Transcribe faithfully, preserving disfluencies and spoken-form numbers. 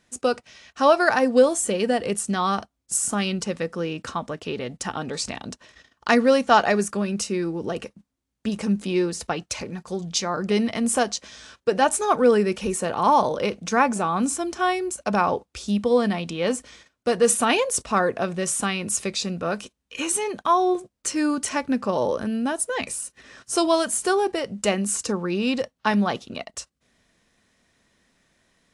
this book. However, I will say that it's not scientifically complicated to understand. I really thought I was going to, like, be confused by technical jargon and such, but that's not really the case at all. It drags on sometimes about people and ideas, but the science part of this science fiction book isn't all too technical, and that's nice. So while it's still a bit dense to read, I'm liking it.